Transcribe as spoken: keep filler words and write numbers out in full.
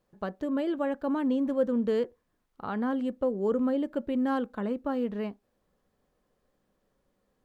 பத்து மைல் வழக்கமா நீந்துவதுண்டு. ஆனால் இப்ப ஒரு மைலுக்கு பின்னால் களைப்பாயிடுறேன்.